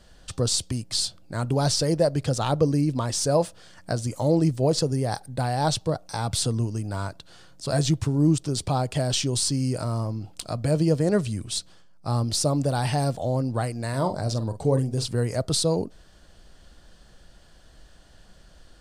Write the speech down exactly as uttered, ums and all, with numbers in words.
speaks. Now, do I say that because I believe myself as the only voice of the diaspora? Absolutely not. So as you peruse this podcast, you'll see um, a bevy of interviews, um, some that I have on right now as I'm recording this very episode.